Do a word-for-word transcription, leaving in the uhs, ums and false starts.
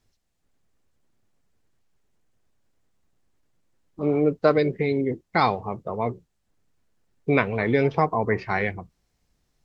มันจะเป็นเพลงยุคเก่าครับแต่ว่าหนังหลายเรื่องชอบเอาไปใช้อะครับ